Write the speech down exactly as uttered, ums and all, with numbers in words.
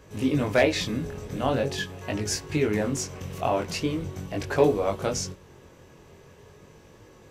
The innovation, knowledge and experience of our team and co-workers